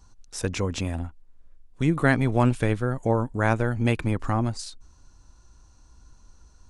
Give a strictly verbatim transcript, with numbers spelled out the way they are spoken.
said Georgiana. "Will you grant me one favor, or rather make me a promise?"